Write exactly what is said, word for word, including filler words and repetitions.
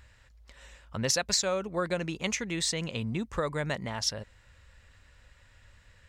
On this episode, we're going to be introducing a new program at NASA.